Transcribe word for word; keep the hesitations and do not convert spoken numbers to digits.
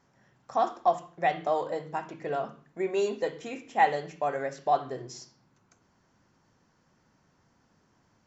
Cost of rental in particular remains the chief challenge for the respondents